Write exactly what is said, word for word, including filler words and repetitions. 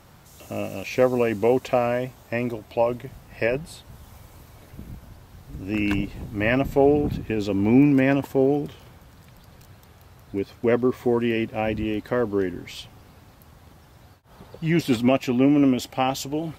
uh, Chevrolet bow tie angle plug heads. The manifold is a Moon manifold with Weber forty-eight I D A carburetors. Used as much aluminum as possible